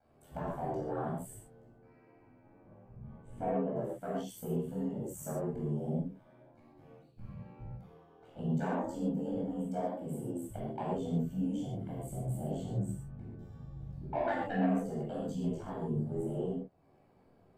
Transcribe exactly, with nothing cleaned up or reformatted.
that end life. Fill with a fresh seafood and soy bean. Indulge in Vietnamese delicacies and Asian fusion and sensations. Or make the most of edgy Italian cuisine.